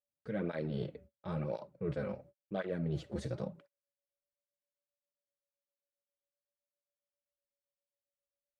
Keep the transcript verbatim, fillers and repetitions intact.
くらい前に、あの、フロリダのマイアミに引っ越してたと。